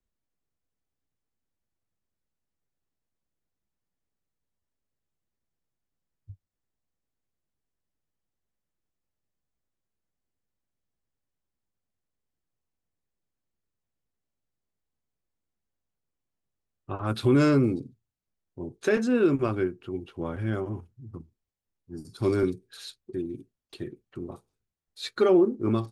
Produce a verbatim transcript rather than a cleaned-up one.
아, 저는 어, 재즈 음악을 좀 좋아해요. 그래서 저는 이- 이렇게 좀 막 시끄러운 음악